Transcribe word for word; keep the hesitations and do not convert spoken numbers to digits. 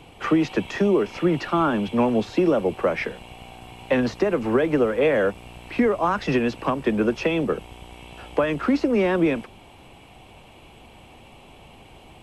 increased to two or three times normal sea level pressure. And instead of regular air, pure oxygen is pumped into the chamber. By increasing the ambient